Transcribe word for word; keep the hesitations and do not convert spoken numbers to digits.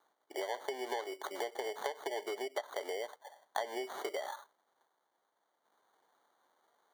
Les renseignements les plus intéressants seront donnés par sa mère, Agnès Sédar.